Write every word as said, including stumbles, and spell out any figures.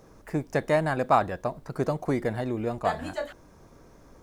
คือจะแก้นานหรือเปล่าเดี๋ยวต้องคือต้องคุยกันให้รู้เรื่องก่อนนะ